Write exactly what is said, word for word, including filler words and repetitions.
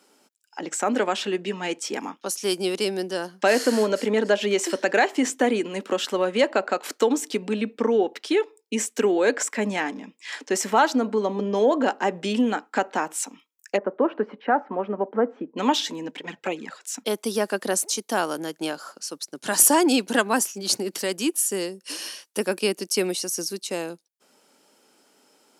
Александра, ваша любимая тема. В последнее время, да. Поэтому, например, даже есть фотографии старинные прошлого века, как в Томске были пробки из троек с конями. То есть важно было много, обильно кататься. Это то, что сейчас можно воплотить. На машине, например, проехаться. Это я как раз читала на днях, собственно, про сани и про масленичные традиции, так как я эту тему сейчас изучаю.